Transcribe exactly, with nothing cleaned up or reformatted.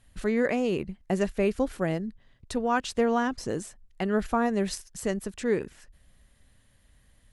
for your aid as a faithful friend to watch their lapses and refine their sense of truth.